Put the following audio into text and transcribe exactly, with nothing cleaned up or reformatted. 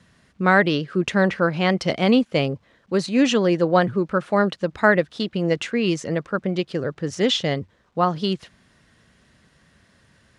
Marty, who turned her hand to anything, was usually the one who performed the part of keeping the trees in a perpendicular position, while Heath